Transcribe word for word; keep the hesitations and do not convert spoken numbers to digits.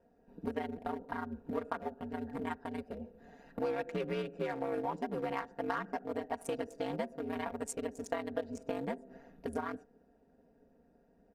But then oh, um, what if I opened and, and now Kanuki? We were really clear on where we wanted. We went out to the market with a, a set of standards. We went out with a set of sustainability standards, designs